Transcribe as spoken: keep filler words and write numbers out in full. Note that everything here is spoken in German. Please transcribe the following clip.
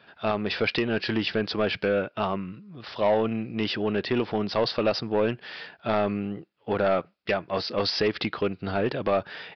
Ähm, ich verstehe natürlich, wenn zum Beispiel ähm, Frauen nicht ohne Telefon ins Haus verlassen wollen, ähm, oder ja, aus, aus Safety-Gründen halt, aber